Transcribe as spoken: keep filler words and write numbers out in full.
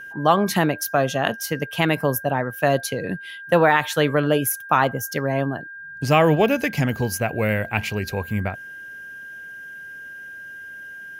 long-term exposure to the chemicals that I referred to that were actually released by this derailment. Zara, what are the chemicals that we're actually talking about?